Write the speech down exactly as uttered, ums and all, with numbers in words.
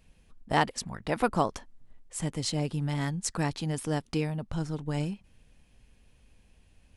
"That is more difficult," said the Shaggy Man, scratching his left ear in a puzzled way.